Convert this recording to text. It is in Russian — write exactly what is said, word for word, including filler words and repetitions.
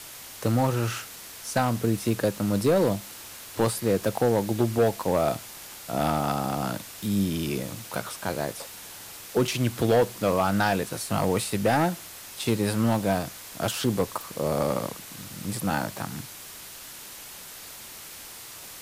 Ты можешь сам прийти к этому делу после такого глубокого э, и, как сказать, очень плотного анализа самого себя, через много ошибок, э, не знаю, там,